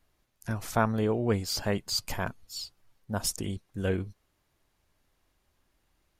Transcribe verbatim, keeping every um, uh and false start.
Our family always hates cats. Nasty, low